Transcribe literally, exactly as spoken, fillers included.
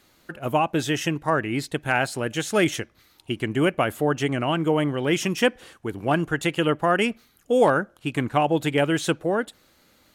of opposition parties to pass legislation. He can do it by forging an ongoing relationship with one particular party, or he can cobble together support